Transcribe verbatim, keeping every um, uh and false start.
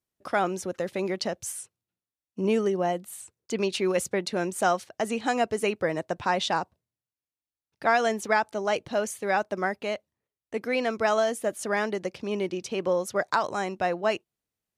crumbs with their fingertips. Newlyweds, Dimitri whispered to himself as he hung up his apron at the pie shop. Garlands wrapped the light posts throughout the market. The green umbrellas that surrounded the community tables were outlined by white